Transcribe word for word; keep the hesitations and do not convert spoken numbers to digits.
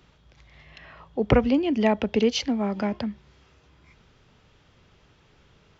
управление для поперечного агата